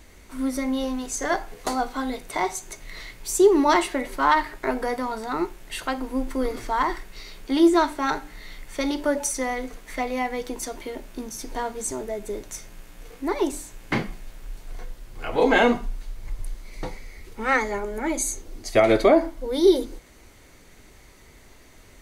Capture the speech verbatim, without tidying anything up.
vous aimiez aimé ça, on va faire le test. Si moi je peux le faire, un gars d'onze ans, je crois que vous pouvez le faire. Les enfants, faites-les pas tout seul, faites-les avec une, une supervision d'adulte. Nice! Bravo, man! Ouais, elle a l'air nice. Tu es fier de toi? Oui!